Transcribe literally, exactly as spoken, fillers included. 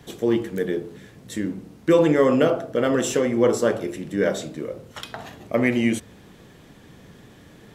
fully committed to building your own Nook, but I'm going to show you what it's like if you do actually do it. I'm going to use